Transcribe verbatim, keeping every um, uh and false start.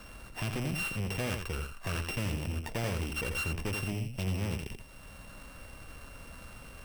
Happiness and character are akin in the qualities of simplicity and unity.